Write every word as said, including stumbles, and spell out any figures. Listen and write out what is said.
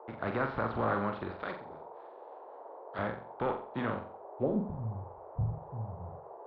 I guess that's what I want you to think of it, right? But, you know,